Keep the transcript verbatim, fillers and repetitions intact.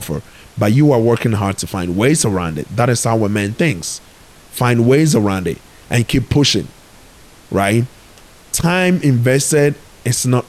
offer, but you are working hard to find ways around it. That is how a man thinks. Find ways around it and keep pushing, right? Time invested is not